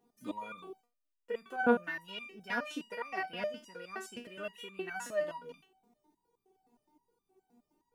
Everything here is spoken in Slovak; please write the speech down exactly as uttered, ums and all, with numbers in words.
dolárov. Pre porovnanie, ďalší traja riaditelia si prilepšili následovne.